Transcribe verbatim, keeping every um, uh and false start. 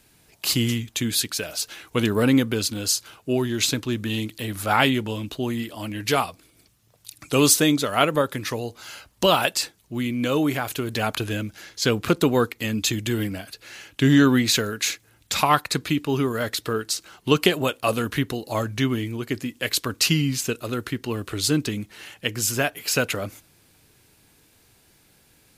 key to success, whether you're running a business or you're simply being a valuable employee on your job. Those things are out of our control, but we know we have to adapt to them. So put the work into doing that. Do your research. Talk to people who are experts. Look at what other people are doing. Look at the expertise that other people are presenting, et cetera.